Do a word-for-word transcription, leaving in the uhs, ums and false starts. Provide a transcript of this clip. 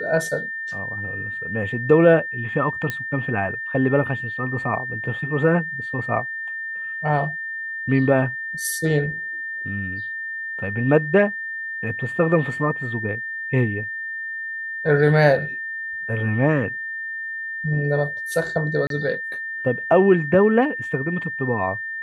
الاسد. اه واحنا قلنا السؤال. ماشي. الدولة اللي فيها أكتر سكان في العالم، خلي بالك عشان السؤال ده صعب، أنت تفتكره سهل بس هو صعب. اه. مين بقى؟ الصين. مم. طيب المادة اللي بتستخدم في صناعة الزجاج إيه هي؟ الرمال. الرمال. لما بتتسخن بتبقى زجاج. طيب أول دولة استخدمت الطباعة.